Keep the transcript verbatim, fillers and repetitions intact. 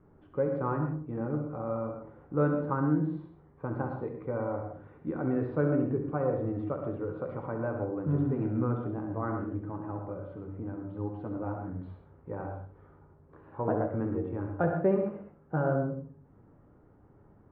great time, you know, uh, learned tons, fantastic. Uh, yeah, I mean, there's so many good players and instructors are at such a high level, and mm. just being immersed in that environment, you can't help but sort of, you know, absorb some of that, and yeah, wholly recommended, yeah. I think um,